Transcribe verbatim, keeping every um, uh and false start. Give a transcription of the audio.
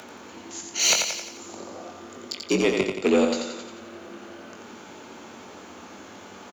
Имя переплет.